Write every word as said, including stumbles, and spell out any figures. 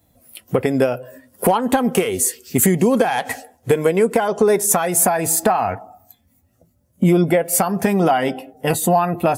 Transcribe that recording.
But in the quantum case, if you do that, then when you calculate psi psi star, you'll get something like S one plus